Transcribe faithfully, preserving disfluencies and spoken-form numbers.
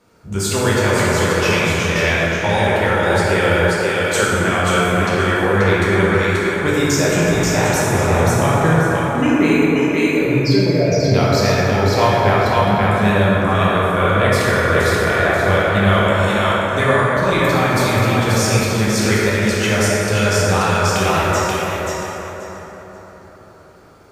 The storytelling sort of changed, and all the characters get a, a certain amount of inferiority to it, with the exception of the exception of the House Doctor. Maybe, maybe. I mean, certainly got his dogs, and we'll talk about, talk about them of uh, extra, extra facts, but, you know, you know, there are plenty of times, you know, he just seems to demonstrate that he's just does not, does not.